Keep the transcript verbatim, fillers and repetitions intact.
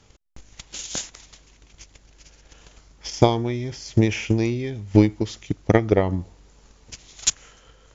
самые смешные выпуски программ